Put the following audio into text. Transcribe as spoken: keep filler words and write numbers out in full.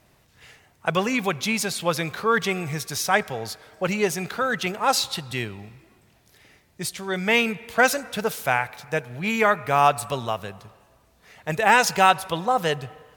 I believe what Jesus was encouraging his disciples, what he is encouraging us to do, is to remain present to the fact that we are God's beloved. And as God's beloved,